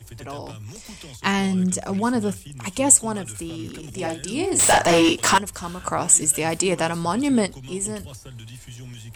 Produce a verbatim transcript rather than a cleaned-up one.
at all. And one of the, I guess one of the, the ideas that they kind of come across is the idea that a monument isn't